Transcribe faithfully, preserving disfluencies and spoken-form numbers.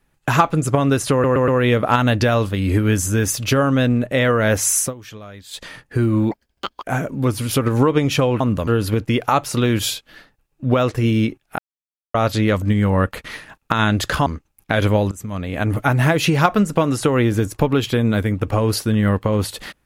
happens upon the story of Anna Delvey, who is this German heiress socialite who uh, was sort of rubbing shoulders with the absolute wealthy aristocracy of New York and come out of all this money. And and how she happens upon the story is it's published in, I think, the Post, the New York Post,